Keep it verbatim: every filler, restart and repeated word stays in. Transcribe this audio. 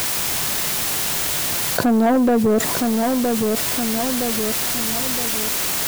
Канал Бобер, канал Бобер, канал Бобер, канал Бобер.